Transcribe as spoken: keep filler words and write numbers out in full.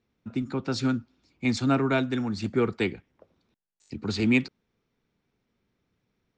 incautación en zona rural del municipio de Ortega. El procedimiento